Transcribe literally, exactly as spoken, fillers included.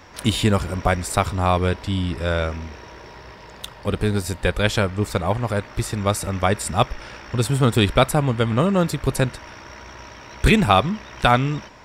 ich hier noch beiden Sachen habe, die, ähm, oder beziehungsweise der Drescher wirft dann auch noch ein bisschen was an Weizen ab. Und das müssen wir natürlich Platz haben. Und wenn wir neunundneunzig Prozent drin haben, dann